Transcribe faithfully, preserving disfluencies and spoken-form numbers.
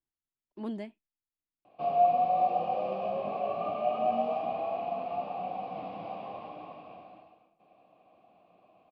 뭔데?